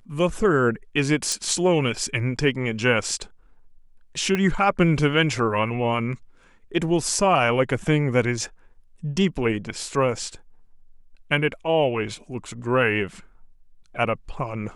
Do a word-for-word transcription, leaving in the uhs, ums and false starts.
The third is its slowness in taking a jest. Should you happen to venture on one, it will sigh like a thing that is deeply distressed, and it always looks grave at a pun.